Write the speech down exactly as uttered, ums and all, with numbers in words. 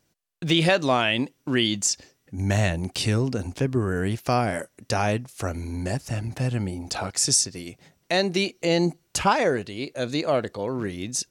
The headline reads, "Man killed on February fire, died from methamphetamine toxicity." And the entirety of the article reads,